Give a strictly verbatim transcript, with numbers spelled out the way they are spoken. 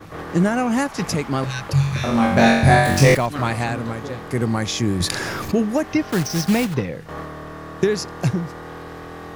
And I don't have to take my laptop out of my backpack and take off my hat or my jacket or my shoes. Well, what difference is made there? There's...